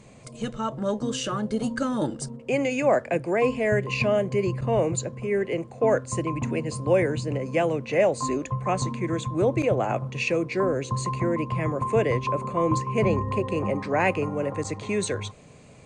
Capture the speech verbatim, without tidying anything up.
hip-hop mogul Sean Diddy Combs. In New York, a gray-haired Sean Diddy Combs appeared in court sitting between his lawyers in a yellow jail suit. Prosecutors will be allowed to show jurors security camera footage of Combs hitting, kicking, and dragging one of his accusers.